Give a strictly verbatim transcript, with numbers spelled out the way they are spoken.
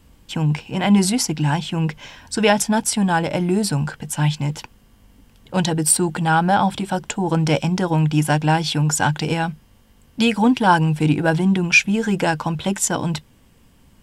in eine süße Gleichung sowie als nationale Erlösung bezeichnet. Unter Bezugnahme auf die Faktoren der Änderung dieser Gleichung sagte er: Die Grundlagen für die Überwindung schwieriger, komplexer und